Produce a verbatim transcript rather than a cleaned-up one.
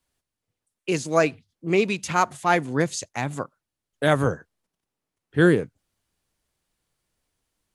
is like maybe top five riffs ever. Ever. Period.